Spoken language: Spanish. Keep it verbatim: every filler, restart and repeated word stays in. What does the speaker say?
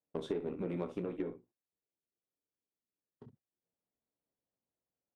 No sé, me, me lo imagino yo.